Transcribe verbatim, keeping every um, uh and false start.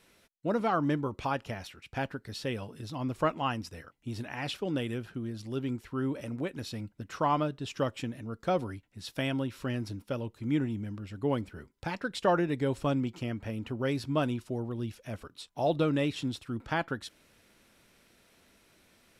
One of our member podcasters, Patrick Casale, is on the front lines there. He's an Asheville native who is living through and witnessing the trauma, destruction, and recovery his family, friends, and fellow community members are going through. Patrick started a GoFundMe campaign to raise money for relief efforts. All donations through Patrick's